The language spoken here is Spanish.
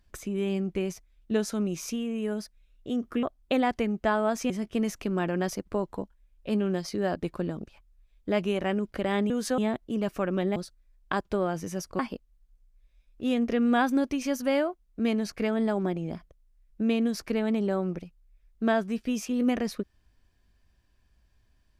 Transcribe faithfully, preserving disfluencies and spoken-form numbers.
accidentes, los homicidios, incluso el atentado hacia quienes quemaron hace poco en una ciudad de Colombia, la guerra en Ucrania y la forma en la que a todas esas cosas. Y entre más noticias veo, menos creo en la humanidad, menos creo en el hombre, más difícil me resulta